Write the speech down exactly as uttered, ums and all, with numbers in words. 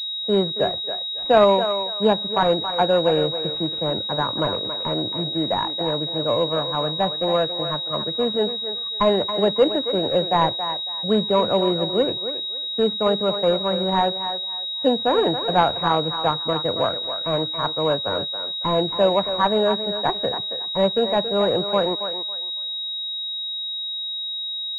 he is good. So you have to find other ways to teach him about money, and we do that. You know, we can go over how investing works and have conversations. And what's interesting is that we don't always agree. He's going through a phase where he has concerns about how the stock market works and capitalism. And so we're having those discussions. And I think that's really important.